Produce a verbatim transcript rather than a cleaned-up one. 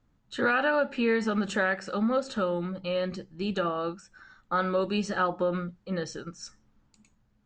Jurado appears on the tracks "Almost Home" and "The Dogs" on Moby's album "Innocence".